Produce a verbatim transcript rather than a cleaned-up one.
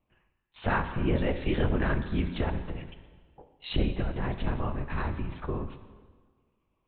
صفی رفیقمونم گیر کرده. شیدا در جواب پرویز گفت